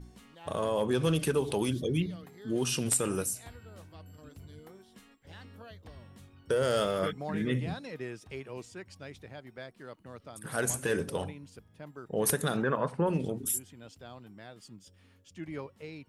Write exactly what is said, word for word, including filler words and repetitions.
آه ابيضاني كده وطويل قوي ووشه مثلث. ده Good morning نجم again. It is eight oh six. Nice to have you back here up north on this حارس Monday تالت اه morning, September هو ساكن fifth. عندنا Thanks اصلا for وبس. introducing us down in Madison's Studio A